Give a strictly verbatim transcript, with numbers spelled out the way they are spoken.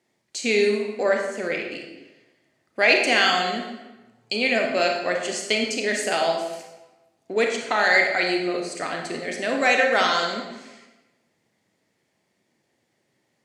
two, or three. Write down in your notebook, or just think to yourself, which card are you most drawn to? And there's no right or wrong.